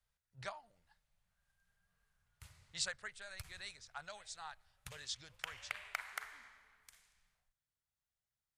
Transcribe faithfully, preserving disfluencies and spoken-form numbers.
Gone. You say, preach, that ain't good Eagles. I know it's not, but it's good preaching.